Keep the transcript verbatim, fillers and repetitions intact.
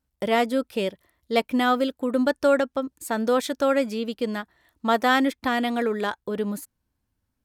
രാജു ഖേർ ലക്നൗവിൽ കുടുംബത്തോടൊപ്പം സന്തോഷത്തോടെ ജീവിക്കുന്ന മതാനുഷ്ഠാനങ്ങളുള്ള ഒരു മുസ്ലിം